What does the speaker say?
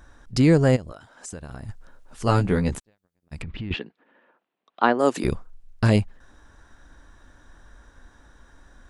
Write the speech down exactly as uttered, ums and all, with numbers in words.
"Dear Layla," said I, floundering and stammering in my confusion, "I love you. I